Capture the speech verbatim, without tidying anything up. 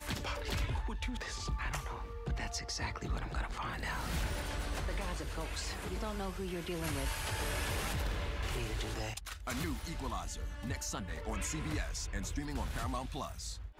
Who would do this? I don't know, but that's exactly what I'm gonna find out. The guy's a ghost. You don't know who you're dealing with. Neither do they. A new Equalizer, next Sunday on C B S and streaming on Paramount Plus.